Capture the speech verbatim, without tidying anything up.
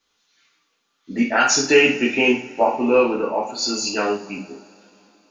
The acetate became popular with the office's young people.